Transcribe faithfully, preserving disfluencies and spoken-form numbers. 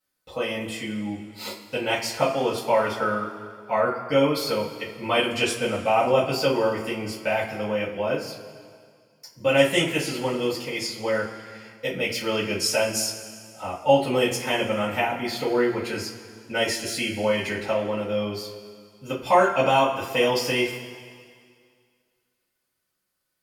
play into the next couple as far as her arc goes. So it might have just been a bottle episode where everything's back to the way it was. But I think this is one of those cases where it makes really good sense. Uh, ultimately, it's kind of an unhappy story, which is nice to see Voyager tell one of those. The part about the failsafe